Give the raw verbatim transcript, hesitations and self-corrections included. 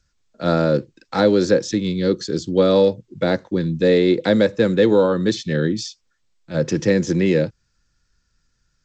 Uh, I was at Singing Oaks as well back when they, I met them. They were our missionaries uh, to Tanzania.